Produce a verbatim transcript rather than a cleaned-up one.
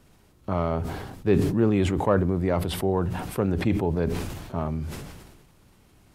uh, that really is required to move the office forward from the people that um,